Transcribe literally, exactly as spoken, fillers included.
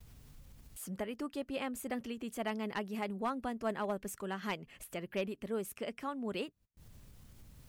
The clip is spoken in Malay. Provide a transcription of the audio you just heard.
Sementara itu, K P M sedang teliti cadangan agihan wang bantuan awal persekolahan secara kredit terus ke akaun murid.